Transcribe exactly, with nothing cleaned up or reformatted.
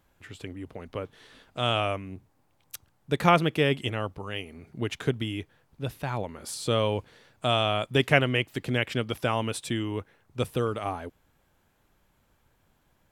interesting viewpoint. But um, the cosmic egg in our brain, which could be the thalamus. So uh, they kind of make the connection of the thalamus to the third eye.